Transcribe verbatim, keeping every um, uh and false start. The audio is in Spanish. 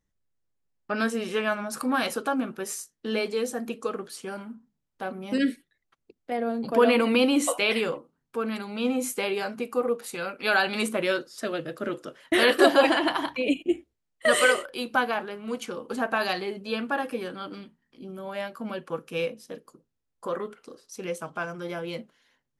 Bueno, si llegamos como a eso también, pues leyes anticorrupción también. Mm, pero en Poner un Colombia, ministerio, poner un ministerio anticorrupción y ahora el ministerio se vuelve corrupto. Pero, sí. no, pero y pagarles mucho, o sea, pagarles bien para que ellos no, no vean como el por qué ser co- corruptos, si le están pagando ya bien.